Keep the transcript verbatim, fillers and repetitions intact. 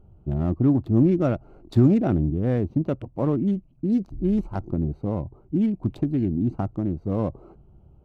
야, 그리고 정의가, 정의라는 게 진짜 똑바로 이, 이, 이 사건에서, 이 구체적인 이 사건에서